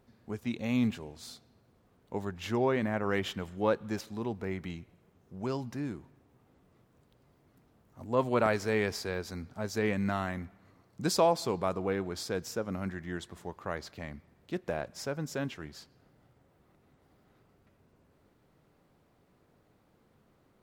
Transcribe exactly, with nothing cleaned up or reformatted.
with the angels over joy and adoration of what this little baby will do. I love what Isaiah says in Isaiah nine. This also, by the way, was said seven hundred years before Christ came. Get that, seven centuries.